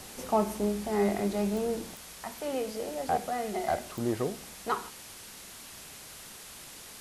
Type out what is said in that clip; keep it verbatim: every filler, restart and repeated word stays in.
Tu continues, tu fais un, un jogging assez léger, là, je sais à, pas. Une... À tous les jours? Non.